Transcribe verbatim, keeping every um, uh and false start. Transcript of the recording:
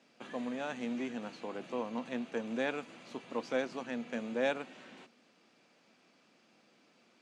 Las comunidades indígenas sobre todo, ¿no? Entender sus procesos, entender